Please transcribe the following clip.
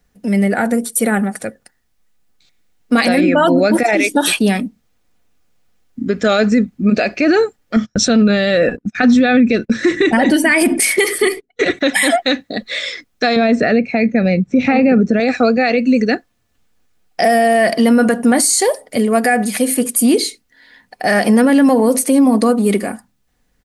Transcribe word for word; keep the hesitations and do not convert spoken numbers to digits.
من القعدة كتير على المكتب، مع ان انا طيب بقعد ووجع بفترة رجلك صح يعني. بتقعدي متأكدة؟ عشان آه، محدش بيعمل كده. ساعات وساعات. طيب عايز اسألك حاجة كمان، في حاجة بتريح وجع رجلك ده؟ أه لما بتمشى الوجع بيخف كتير. أه انما لما بقعد تاني الموضوع بيرجع.